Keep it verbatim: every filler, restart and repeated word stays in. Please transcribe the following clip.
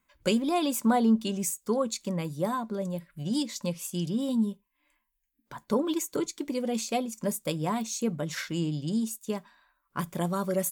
Появлялись маленькие листочки на яблонях, вишнях, сирени. Потом листочки превращались в настоящие большие листья, а трава вырастала